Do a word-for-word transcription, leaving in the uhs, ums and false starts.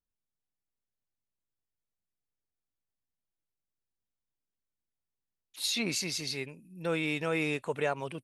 Sì, sì, sì, sì, noi, noi copriamo tut-